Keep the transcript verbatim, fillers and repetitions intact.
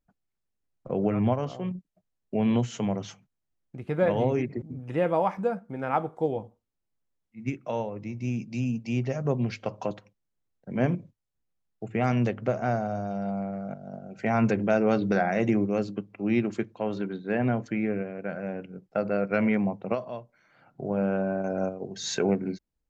والماراثون والنص ماراثون دي كده دي, لغاية دي لعبة واحدة من ألعاب القوة. دي اه دي دي دي دي لعبة بمشتقاتها. تمام. وفي عندك بقى في عندك بقى الوثب العالي والوثب الطويل، وفي القوس بالزانة، وفي ر- ر- بتاع ده الرمي مطرقة و... والس...